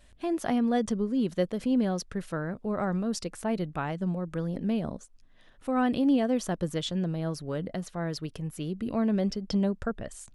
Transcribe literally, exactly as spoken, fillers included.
Hence, I am led to believe that the females prefer or are most excited by the more brilliant males. For on any other supposition the males would, as far as we can see, be ornamented to no purpose.